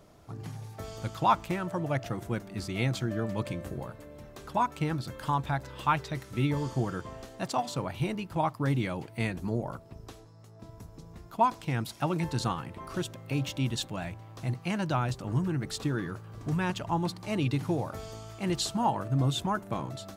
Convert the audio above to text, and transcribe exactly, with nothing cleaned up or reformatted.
The ClockCam from Electroflip is the answer you're looking for. ClockCam is a compact, high-tech video recorder that's also a handy clock radio and more. ClockCam's elegant design, crisp H D display, and anodized aluminum exterior will match almost any decor, and it's smaller than most smartphones.